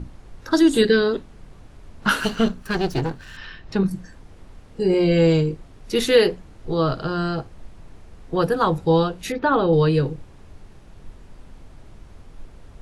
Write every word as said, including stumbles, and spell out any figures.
他就觉得，他就觉得这么对，就是我呃，我的老婆知道了我有